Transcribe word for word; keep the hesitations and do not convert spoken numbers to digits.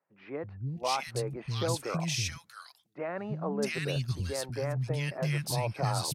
Jit Las Vegas Showgirl. Danny Elizabeth began dancing as a small child.